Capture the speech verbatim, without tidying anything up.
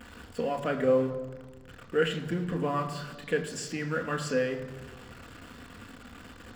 So off I go, rushing through Provence to catch the steamer at Marseille.